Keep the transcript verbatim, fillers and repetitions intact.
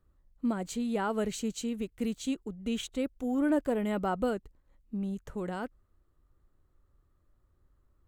माझी या वर्षीची विक्रीची उद्दिष्टे पूर्ण करण्याबाबत मी थोडा